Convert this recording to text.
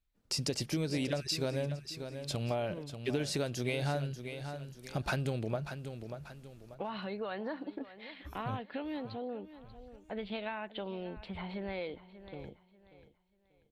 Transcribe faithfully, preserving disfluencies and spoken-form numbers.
진짜 집중해서 진짜 일하는 시간은, 일하는 시간은 정말, 정말 여덟 시간 중에 한 한 반 정도만? 반 정도만? 반 정도만? 와, 이거 완전 아, 그러면 저는 아, 근데 제가 좀 제 자신을 좀